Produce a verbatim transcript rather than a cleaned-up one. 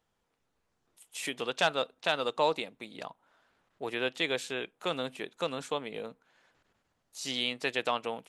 取得的战斗战斗的高点不一样。我觉得这个是更能决更能说明基因在这当中